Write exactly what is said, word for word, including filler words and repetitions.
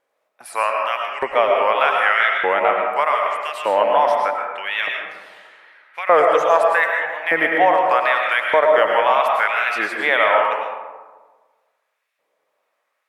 saattaa purkautua lähiaikoina. Varoitustaso on nostettu ja varoitusasteikko on neliportainen, joten korkeammalla asteella ei siis vielä ole.